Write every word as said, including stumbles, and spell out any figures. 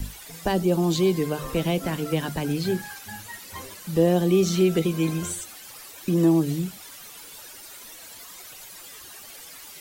Pas dérangé de voir Perrette arriver à pas léger. Beurre léger, brie délice, une envie.